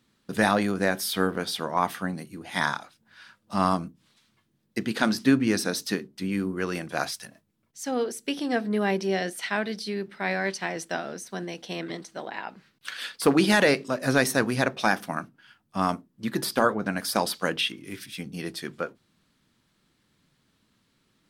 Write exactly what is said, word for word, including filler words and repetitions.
the value of that service or offering that you have, um, it becomes dubious as to, do you really invest in it? So speaking of new ideas, how did you prioritize those when they came into the lab? So we had a, as I said, we had a platform. Um, you could start with an Excel spreadsheet if you needed to, but